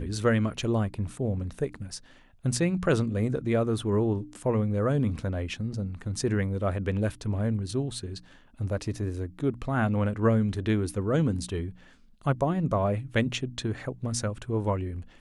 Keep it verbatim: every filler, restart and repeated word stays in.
is very much alike in form and thickness, and seeing presently that the others were all following their own inclinations, and considering that I had been left to my own resources, and that it is a good plan when at Rome to do as the Romans do, I by and by ventured to help myself to a volume,